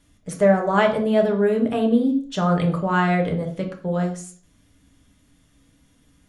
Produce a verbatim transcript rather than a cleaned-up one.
"Is there a light in the other room, Amy?" John inquired in a thick voice.